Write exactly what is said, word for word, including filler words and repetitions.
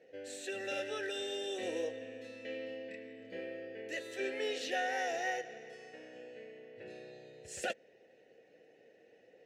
Sur le velours des fumigènes.